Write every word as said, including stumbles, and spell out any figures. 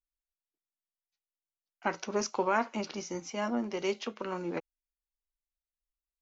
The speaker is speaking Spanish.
Arturo Escobar es licenciado en Derecho por la Universidad Nacional de San Carlos.